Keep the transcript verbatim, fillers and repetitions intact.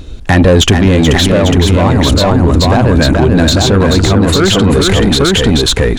And as to being expelled with violence, that event would necessarily come first in this case.